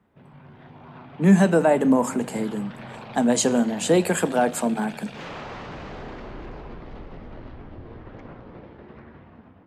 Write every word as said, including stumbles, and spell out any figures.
Nu hebben wij de mogelijkheden en wij zullen er zeker gebruik van maken.